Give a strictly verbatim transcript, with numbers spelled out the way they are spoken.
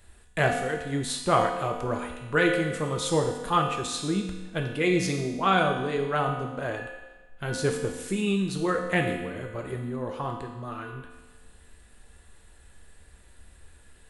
effort, you start upright, breaking from a sort of conscious sleep and gazing wildly around the bed, as if the fiends were anywhere but in your haunted mind.